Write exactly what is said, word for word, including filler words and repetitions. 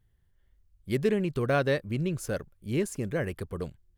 எதிர் அணி தொடாத வின்னிங் சர்வ் ஏஸ் என்று அழைக்கப்படும்.